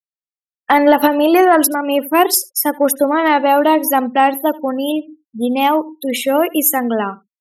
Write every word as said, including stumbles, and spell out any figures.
En la família dels mamífers s'acostumen a veure exemplars de conill, guineu, toixó i senglar.